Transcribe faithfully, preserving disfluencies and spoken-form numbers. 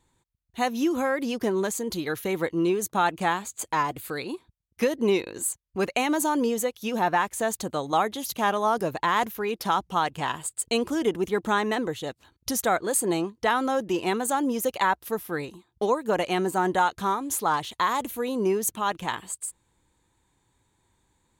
Have you heard you can listen to your favorite news podcasts ad-free? Good news. With Amazon Music, you have access to the largest catalog of ad-free top podcasts included with your Prime membership. To start listening, download the Amazon Music app for free or go to amazon.com slash ad-free news podcasts.